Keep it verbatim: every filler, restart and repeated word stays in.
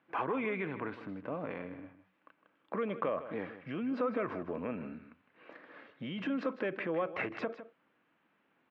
바로 이 얘기를 해버렸습니다. 예. 그러니까 예. 윤석열 후보는 이준석 대표와 대척